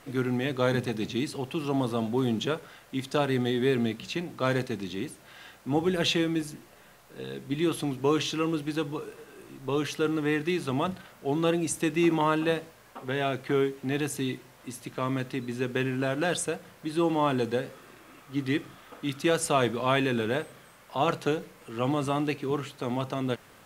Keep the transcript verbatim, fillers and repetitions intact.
görünmeye gayret edeceğiz. otuz Ramazan boyunca iftar yemeği vermek için gayret edeceğiz. Mobil aşevimiz biliyorsunuz, bağışçılarımız bize bağışlarını verdiği zaman onların istediği mahalle veya köy neresi istikameti bize belirlerlerse biz o mahallede gidip ihtiyaç sahibi ailelere artı Ramazan'daki oruç tutan vatandaş